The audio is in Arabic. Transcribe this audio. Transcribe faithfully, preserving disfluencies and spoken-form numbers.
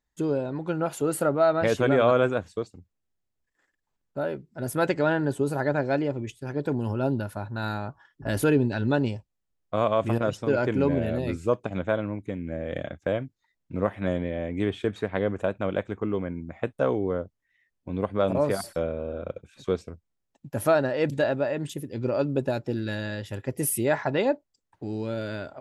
سو- ممكن نروح سويسرا بقى، هي ماشي ايطاليا بقى. اه لازقه في سويسرا. طيب انا سمعت كمان ان سويسرا حاجاتها غاليه، فبيشتري حاجاتهم من هولندا، فاحنا آه سوري من المانيا. اه اه فاحنا اصلا بيشتري ممكن، اكلهم من آه، هناك. بالظبط احنا فعلا ممكن، آه، فاهم، نروح ن- نجيب الشيبسي الحاجات بتاعتنا والاكل كله من حته و... ونروح بقى نصيع في خلاص في سويسرا. اتفقنا، ابدأ بقى امشي في الاجراءات بتاعت ال- شركات السياحه ديت و...